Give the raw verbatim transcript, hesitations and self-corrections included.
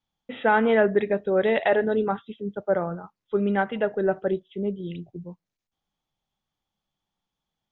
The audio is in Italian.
Sani e l'albergatore erano rimasti senza parola, fulminati da quell'apparizione di incubo.